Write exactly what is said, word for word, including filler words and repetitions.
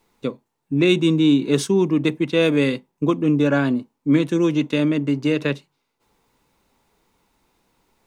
leydi ndi e suudu deputeɓe goɗɗondirani metruji temedde jeetati